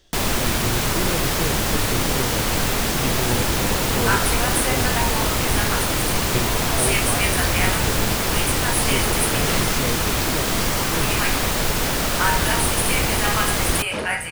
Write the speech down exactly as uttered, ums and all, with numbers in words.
Системе безопасности один.